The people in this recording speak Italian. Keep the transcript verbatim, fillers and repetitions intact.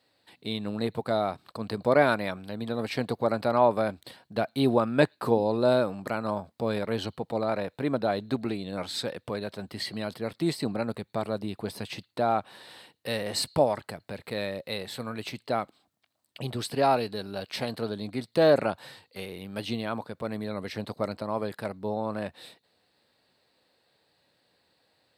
In un'epoca contemporanea, nel millenovecentoquarantanove, da Ewan McCall, un brano poi reso popolare prima dai Dubliners e poi da tantissimi altri artisti, un brano che parla di questa città eh, sporca, perché eh, sono le città industriali del centro dell'Inghilterra, e immaginiamo che poi nel millenovecentoquarantanove il carbone